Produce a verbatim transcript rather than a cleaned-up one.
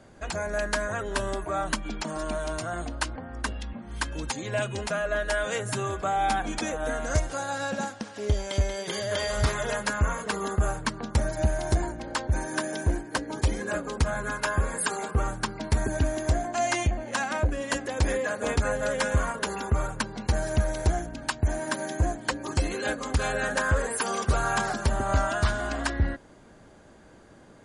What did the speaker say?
Kala na ngova, kujila gungala na wezoba. Ibeta na ngala, yeah, na ngova, kujila gungala na wezoba. Hey, ya beta beta beta na ngova, kujila gungala na wezoba.